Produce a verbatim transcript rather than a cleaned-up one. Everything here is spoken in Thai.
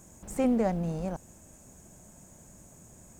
สิ้นเดือนนี้เหรอ